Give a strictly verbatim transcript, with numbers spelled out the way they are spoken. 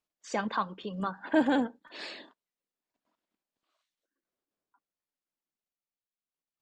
想躺平嘛。